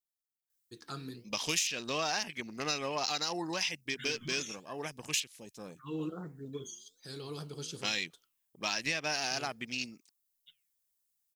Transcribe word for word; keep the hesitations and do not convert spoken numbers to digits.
بتأمن بخش اللي هو اهجم ان انا اللي هو انا اول واحد بي بي بيضرب اول واحد بيخش في فايتاي اول واحد بيخش حلو اول واحد بيخش في فايت. ايوه بعديها بقى العب بمين